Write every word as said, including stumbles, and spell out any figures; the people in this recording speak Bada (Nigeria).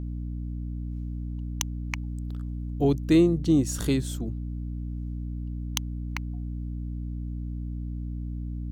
O tem jeans resu.